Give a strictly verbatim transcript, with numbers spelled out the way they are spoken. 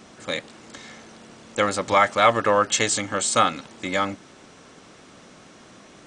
There was a black Labrador chasing her son. The young